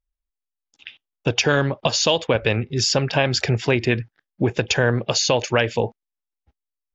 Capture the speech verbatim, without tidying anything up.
The term assault weapon is sometimes conflated with the term assault rifle.